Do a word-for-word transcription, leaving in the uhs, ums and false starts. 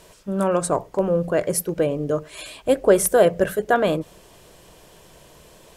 non lo so, comunque è stupendo e questo è perfettamente